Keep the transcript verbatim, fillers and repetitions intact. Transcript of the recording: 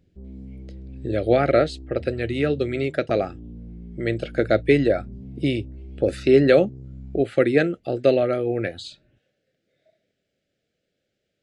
Llaguarres pertanyeria al domini català, mentre que Capella i Pociello ho farien al de l'aragonès.